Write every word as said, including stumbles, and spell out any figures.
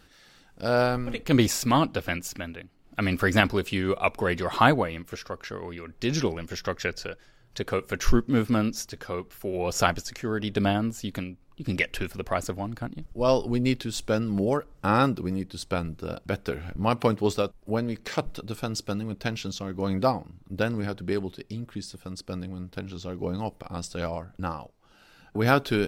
Um, but it can be smart defense spending. I mean, for example, if you upgrade your highway infrastructure or your digital infrastructure to, to cope for troop movements, to cope for cybersecurity demands, you can you can get two for the price of one, can't you? Well, we need to spend more and we need to spend uh, better. My point was that when we cut defense spending when tensions are going down, then we have to be able to increase defense spending when tensions are going up, as they are now. We have to